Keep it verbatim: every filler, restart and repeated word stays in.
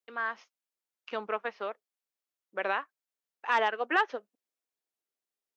más que un profesor, ¿verdad? A largo plazo.